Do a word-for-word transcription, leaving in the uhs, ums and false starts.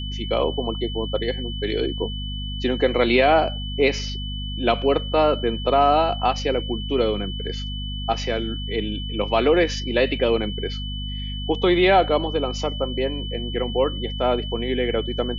como el que encontrarías en un periódico, sino que en realidad es la puerta de entrada hacia la cultura de una empresa, hacia el, el, los valores y la ética de una empresa. Justo hoy día acabamos de lanzar también en Get On Board y está disponible gratuitamente